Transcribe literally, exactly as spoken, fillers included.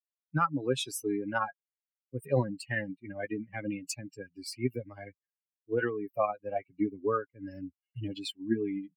not maliciously and not with ill intent. You know, I didn't have any intent to deceive them. I literally thought that I could do the work and then, you know, just really